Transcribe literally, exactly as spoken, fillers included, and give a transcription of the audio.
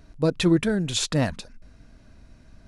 But to return to Stanton.